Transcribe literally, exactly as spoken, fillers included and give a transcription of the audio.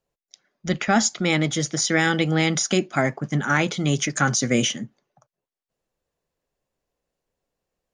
The Trust manages the surrounding landscape park with an eye to nature conservation.